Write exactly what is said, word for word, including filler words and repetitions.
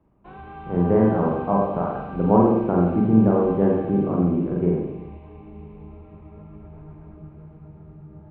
And then I was outside, the morning sun beating down gently on me again.